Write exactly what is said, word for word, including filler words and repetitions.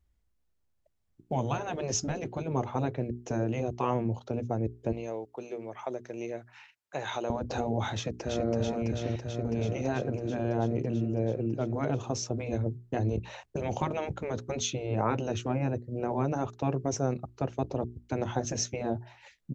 والله أنا بالنسبة لي كل مرحلة كانت ليها طعم مختلف عن التانية، وكل مرحلة كان ليها آآ حلاوتها ووحشتها، وليها ال يعني ال الأجواء الخاصة بيها، يعني المقارنة ممكن ما تكونش عادلة شوية، لكن لو أنا هاختار مثلًا أكتر فترة كنت أنا حاسس فيها